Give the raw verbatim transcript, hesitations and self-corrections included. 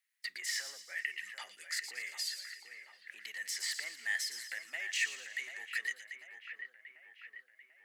to be celebrated in public squares. He didn't suspend masses, but made sure that people could